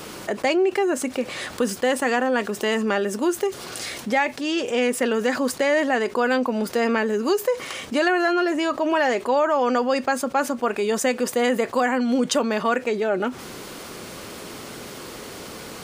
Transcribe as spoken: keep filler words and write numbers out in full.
técnicas, así que pues ustedes agarran la que a ustedes más les guste. Ya aquí eh, se los dejo a ustedes, la decoran como a ustedes más les guste. Yo la verdad no les digo cómo la decoro o no voy paso a paso porque yo sé que ustedes decoran mucho mejor que yo, ¿no?